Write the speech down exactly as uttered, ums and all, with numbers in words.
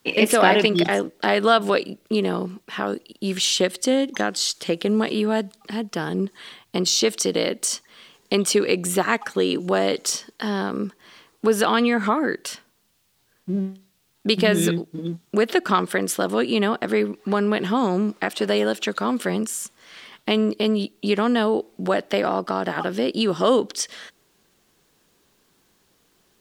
And so I think be- I I love what, you know, how you've shifted. God's taken what you had, had done and shifted it into exactly what um, was on your heart. Because mm-hmm. with the conference level, you know, everyone went home after they left your conference, and, and you, you don't know what they all got out of it. You hoped.